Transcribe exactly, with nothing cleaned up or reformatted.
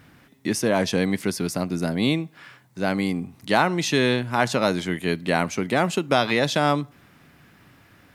یه سری اشعه میفرسته به سمت زمین، زمین گرم میشه، هر چقدرش رو که گرم شد گرم شد، بقیه‌اش هم